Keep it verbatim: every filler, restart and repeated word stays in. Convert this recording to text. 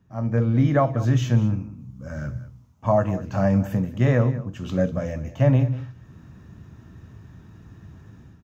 And the lead opposition uh, party at the time, Fine Gael, which was led by Enda Kenny,